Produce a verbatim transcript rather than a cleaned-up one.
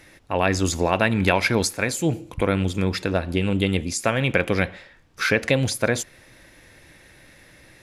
ale aj so zvládaním ďalšieho stresu, ktorému sme už teda dennodenne vystavení, pretože všetkému stresu